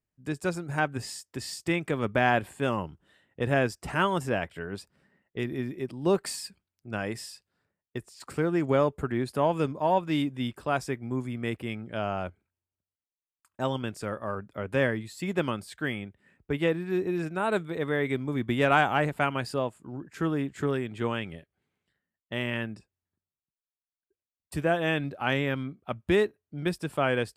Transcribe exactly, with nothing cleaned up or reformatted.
this doesn't have the the stink of a bad film. It has talented actors. It it, it looks nice. It's clearly well produced. All of them, all of the the classic movie making uh, elements are, are are there. You see them on screen, but yet it, it is not a, a very good movie. But yet I, I found myself r- truly truly enjoying it, and to that end, I am a bit mystified as